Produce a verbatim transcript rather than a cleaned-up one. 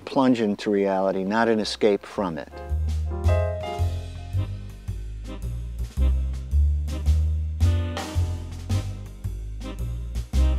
plunge into reality, not an escape from it.